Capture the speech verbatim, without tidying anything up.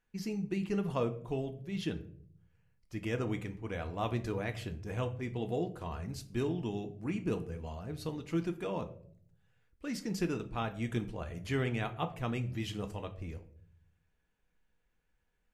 beacon of hope called Vision. Together we can put our love into action to help people of all kinds build or rebuild their lives on the truth of God. Please consider the part you can play during our upcoming Vision-a-thon appeal.